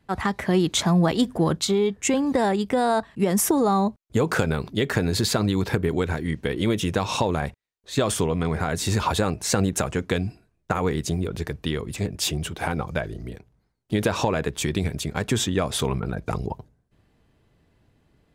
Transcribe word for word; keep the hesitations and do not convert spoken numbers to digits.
它可以成为一国之君的一个元素咯。有可能，也可能是上帝会特别为他预备，因为其实到后来是要所罗门为他的，其实好像上帝早就跟大卫已经有这个 deal， 已经很清楚在他脑袋里面，因为在后来的决定很清楚，啊，就是要所罗门来当王。